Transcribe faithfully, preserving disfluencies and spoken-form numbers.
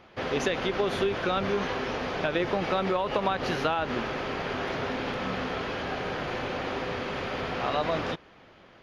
Esse aqui possui câmbio, já veio com câmbio automatizado. A alavanquinha